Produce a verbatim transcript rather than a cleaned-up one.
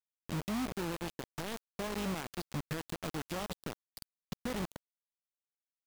Do you believe that high quality matches compared to other job sites?